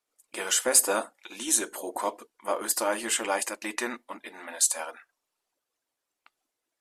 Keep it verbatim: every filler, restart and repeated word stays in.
Ihre Schwester Lise Prokop war österreichische Leichtathletin und Innenministerin.